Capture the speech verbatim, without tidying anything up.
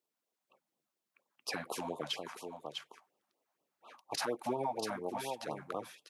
잘 구워가지고, 잘 구워가지고 어, 잘 구워먹으면 먹을 수 있지 않을까?